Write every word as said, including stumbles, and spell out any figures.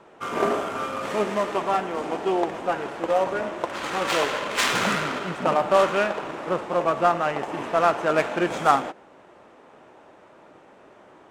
Po zmontowaniu modułu w stanie surowym wchodzą instalatorzy, rozprowadzana jest instalacja elektryczna